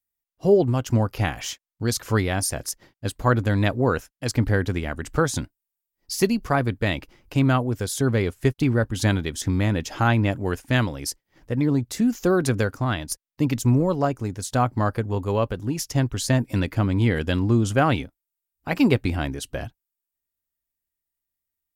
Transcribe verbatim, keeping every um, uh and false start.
hold much more cash, risk-free assets, as part of their net worth as compared to the average person. Citi Private Bank came out with a survey of fifty representatives who manage high net worth families that nearly two-thirds of their clients think it's more likely the stock market will go up at least ten percent in the coming year than lose value. I can get behind this bet.